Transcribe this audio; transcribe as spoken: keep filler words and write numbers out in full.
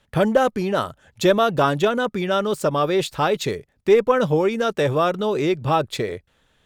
ઠંડા પીણાં, જેમાં ગાંજાના પીણાંનો સમાવેશ થાય છે, તે પણ હોળીના તહેવારનો એક ભાગ છે.